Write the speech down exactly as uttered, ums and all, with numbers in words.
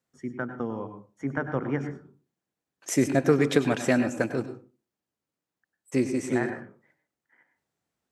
sin tanto, sin tanto riesgo. Sí, tantos bichos marcianos, tantos... Sí, sí, sí. Claro.